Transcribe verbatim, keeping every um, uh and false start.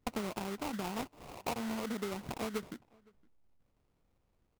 W A itu adalah orang yang udah dewasa aja sih.